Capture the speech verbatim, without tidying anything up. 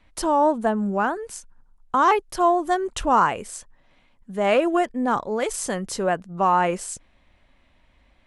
told them once, I told them twice. They would not listen to advice.